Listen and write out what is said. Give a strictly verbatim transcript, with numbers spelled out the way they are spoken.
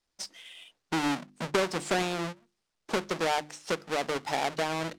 We built a frame, put the black thick rubber pad down,